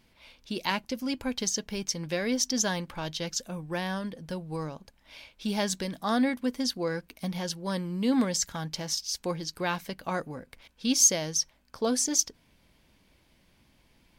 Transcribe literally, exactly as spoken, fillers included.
He actively participates in various design projects around the world. He has been honored with his work and has won numerous contests for his graphic artwork. He says, closest